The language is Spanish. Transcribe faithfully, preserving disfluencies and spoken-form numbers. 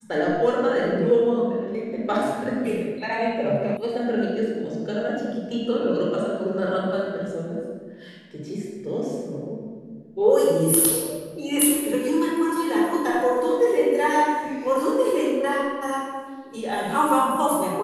Hasta la forma del globo terrestre pasa, que claramente los que no están permitidos y como su carro era chiquitito, logró pasar por una rampa de personas. Qué chistoso. Oye, sí, y es- pero yo me acuerdo de la ruta, ¿por dónde es la entrada? ¿Por dónde es la entrada? Y a Hauenhof, me